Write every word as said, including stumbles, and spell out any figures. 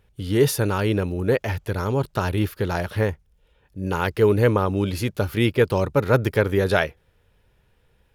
یہ صناعی نمونے احترام اور تعریف کے لائق ہیں، نہ کہ انہیں معمولی سی تفریح کے طور پر رد کر دیا جائے۔